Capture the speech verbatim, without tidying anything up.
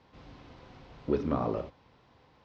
with Mala.